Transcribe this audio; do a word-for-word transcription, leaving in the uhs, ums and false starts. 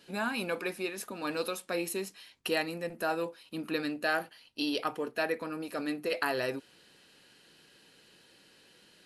y no prefieres, como en otros países que han intentado implementar y aportar económicamente a la educación